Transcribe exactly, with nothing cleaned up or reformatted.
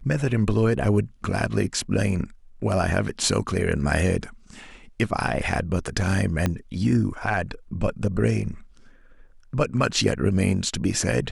Method employed, I would gladly explain, while I have it so clear in my head, if I had but the time, and you had but the brain. But much yet remains to be said.